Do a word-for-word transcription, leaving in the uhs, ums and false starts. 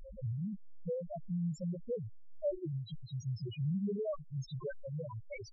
So that means on the third, all the social media, Instagram, and Facebook.